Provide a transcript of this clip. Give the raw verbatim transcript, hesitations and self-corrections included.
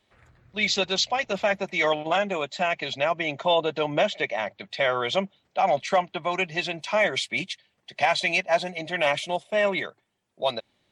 Lisa, despite the fact that the Orlando attack is now being called a domestic act of terrorism, Donald Trump devoted his entire speech to casting it as an international failure, one that